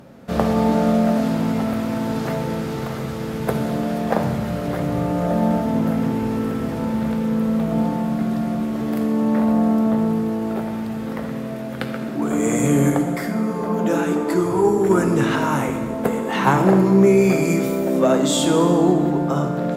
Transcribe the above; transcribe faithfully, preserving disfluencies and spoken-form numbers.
Hang me if I show up.